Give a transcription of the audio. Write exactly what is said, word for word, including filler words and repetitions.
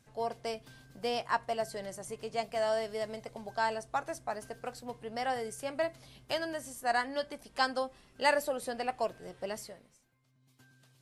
Corte de Apelaciones. Así que ya han quedado debidamente convocadas las partes para este próximo primero de diciembre, en donde se estará notificando la resolución de la Corte de Apelaciones.